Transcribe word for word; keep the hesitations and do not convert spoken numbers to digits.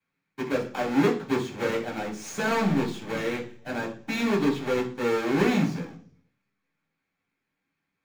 Because I look this way, and I sound this way, and I feel this way for a reason.